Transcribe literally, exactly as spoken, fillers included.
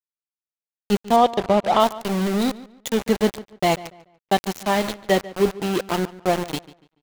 He thought about asking him to give it back, but decided that would be unfriendly.